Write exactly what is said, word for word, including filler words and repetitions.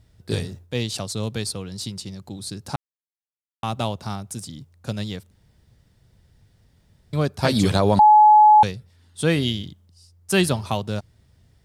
对，被小时候被熟人性侵的故事，他发到他自己可能也，因为他以为他忘，对，所以这一种好的